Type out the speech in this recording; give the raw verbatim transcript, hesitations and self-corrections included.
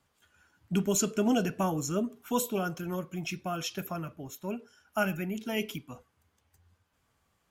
După o săptămână de pauză, fostul antrenor principal Ștefan Apostol a revenit la echipă.